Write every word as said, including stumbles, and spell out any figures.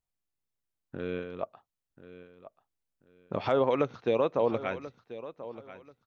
آه لا. لو حابب اقول لك اختيارات اقول لك عادي.